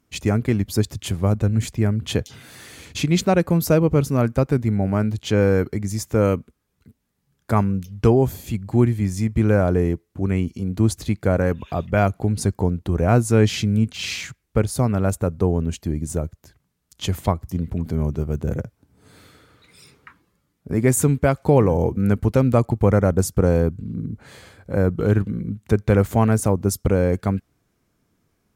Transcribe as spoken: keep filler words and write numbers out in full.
Știam că îi lipsește ceva, dar nu știam ce. Și nici n-are cum să aibă personalitate din moment ce există cam două figuri vizibile ale unei industrii care abia acum se conturează și nici persoanele astea două nu știu exact ce fac din punctul meu de vedere. Adică sunt pe acolo, ne putem da cu părerea despre telefoane sau despre cam